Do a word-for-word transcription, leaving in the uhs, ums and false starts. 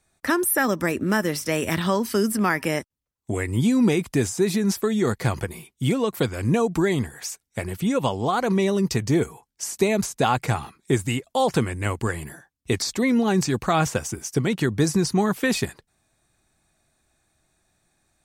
Come celebrate Mother's Day at Whole Foods Market. When you make decisions for your company, you look for the no-brainers. And if you have a lot of mailing to do, Stamps dot com is the ultimate no-brainer. It streamlines your processes to make your business more efficient.